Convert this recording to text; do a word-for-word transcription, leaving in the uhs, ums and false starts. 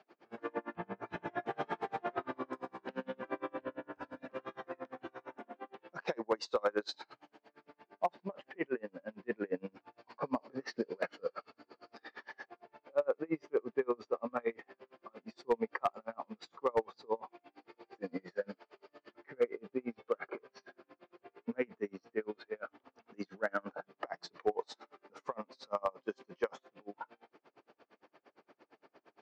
Okay, Waysiders. After much piddling and diddling, I've come up with this little effort. Uh, these little deals that I made, like you saw me cutting out on the scroll saw, didn't use them. I created these brackets, made these deals here, these round back supports. The fronts are just adjustable.